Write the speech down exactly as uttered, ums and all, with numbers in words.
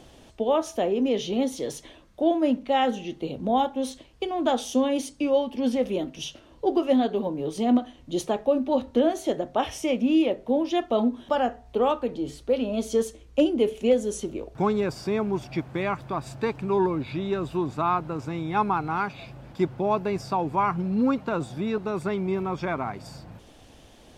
resposta a emergências, como em caso de terremotos, inundações e outros eventos. O governador Romeu Zema destacou a importância da parceria com o Japão para a troca de experiências em defesa civil. Conhecemos de perto as tecnologias usadas em Yamanashi, que podem salvar muitas vidas em Minas Gerais.